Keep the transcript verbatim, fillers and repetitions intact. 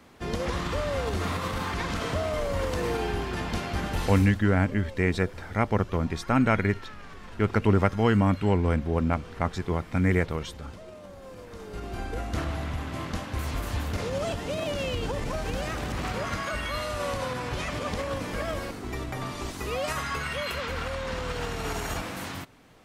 On nykyään yhteiset raportointistandardit, jotka tulivat voimaan tuolloin vuonna kaksituhattaneljätoista.